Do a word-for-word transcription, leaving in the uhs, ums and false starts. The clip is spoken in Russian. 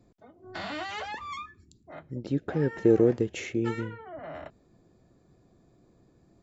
дикая природа чили